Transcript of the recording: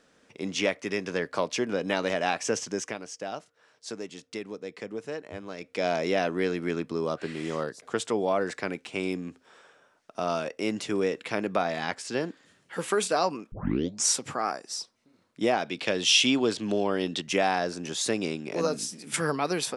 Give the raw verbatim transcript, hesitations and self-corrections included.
injected into their culture that now they had access to this kind of stuff. So they just did what they could with it. And like, uh, yeah, really, really blew up in New York. Crystal Waters kind of came uh, into it kind of by accident. Her first album, Surprise. Yeah, because she was more into jazz and just singing. Well, and that's for her mother's